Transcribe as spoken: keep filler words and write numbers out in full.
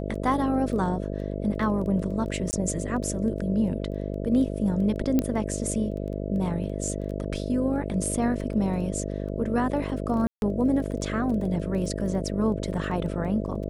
At that hour of love, an hour when voluptuousness is absolutely mute, beneath the omnipotence of ecstasy, Marius, the pure and seraphic Marius, would rather have gone to a woman of the town than have raised Cosette's robe to the height of her ankle.